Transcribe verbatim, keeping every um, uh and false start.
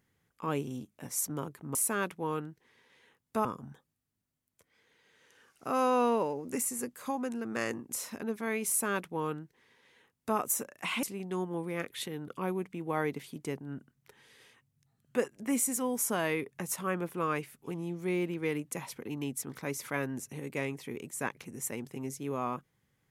that is a smug, sad one, bum. Oh, this is a common lament and a very sad one, but a healthy normal reaction. I would be worried if you didn't. But this is also a time of life when you really, really desperately need some close friends who are going through exactly the same thing as you are.